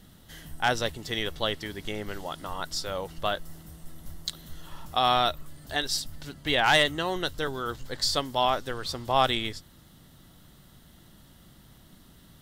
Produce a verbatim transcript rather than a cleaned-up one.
as I continue to play through the game and whatnot. So, but, uh, and it's, but yeah, I had known that there were like, some bo there were some bodies